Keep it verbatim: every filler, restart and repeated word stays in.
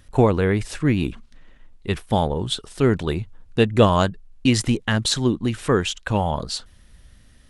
Corollary three. It follows, thirdly, that God is the absolutely first cause.